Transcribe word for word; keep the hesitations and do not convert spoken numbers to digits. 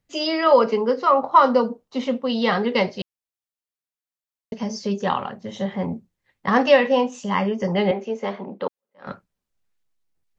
肌肉，整个状况都就是不一样，就感觉开始睡觉了，就是很，然后第二天起来就整个人精神很多。这样